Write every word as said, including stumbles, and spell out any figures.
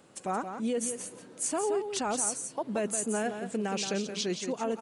jest cały czas obecne w naszym życiu, ale